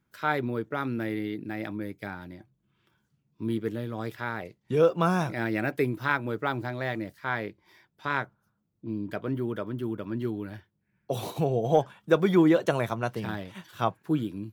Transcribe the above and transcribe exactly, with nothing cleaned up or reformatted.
ค่ายมวยปล้ำในในอเมริกาเนี่ยมีเป็นร้อยๆค่ายเยอะมากอ่าอย่างนั้นติงภาคมวยปล้ำครั้งแรกเนี่ยค่ายภาคอืม ดับเบิลยู ดับเบิลยู ดับเบิลยู นะโอ้โห ดับเบิลยู เยอะจังเลยครับนะติงใช่ครับผู้หญิง